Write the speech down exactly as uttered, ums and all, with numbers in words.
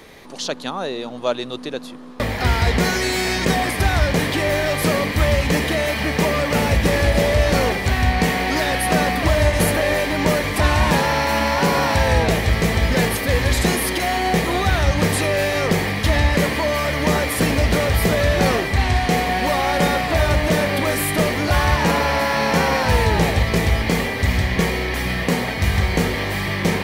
pour chacun et on va les noter là-dessus.